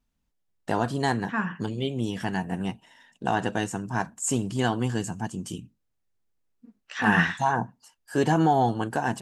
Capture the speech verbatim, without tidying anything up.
แต่ว่าที่นั่นน่ะมันค่ะไม่มีขนาดนั้นไงเราอาจจะไปสัมผัสสิ่งที่เราไม่เคยสัมผัสจริงๆอ่าค่ะถ้าคือถ้ามองมันก็อาจจะ